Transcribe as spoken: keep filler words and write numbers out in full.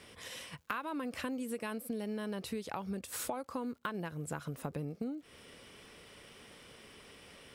Aber man kann diese ganzen Länder natürlich auch mit vollkommen anderen Sachen verbinden.